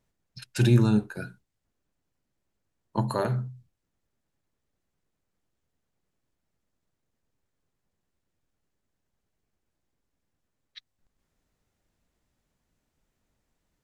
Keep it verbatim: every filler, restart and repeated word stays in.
Sri Lanka. Ok.